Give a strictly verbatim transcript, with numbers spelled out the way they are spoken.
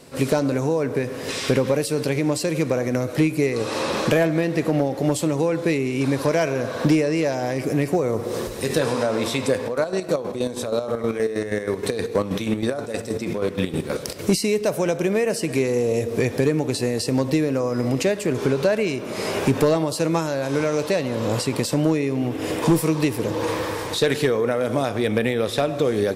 explicando los golpes, pero para eso lo trajimos a Sergio, para que nos explique realmente cómo, cómo son los golpes y, y mejorar día a día en el juego. ¿Esta es una visita esporádica o piensa darle ustedes continuidad a este tipo de clínicas? Y sí, esta fue la primera, así que esperemos que se, se motiven los, los muchachos, los pelotaris, y, y podamos hacer más a lo largo de este año, así que son muy, muy fructíferos. Sergio, una vez más, bienvenido a Salto y